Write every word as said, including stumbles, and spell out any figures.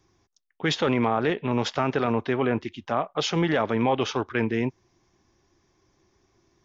Questo animale, nonostante la notevole antichità, assomigliava in modo sorprendente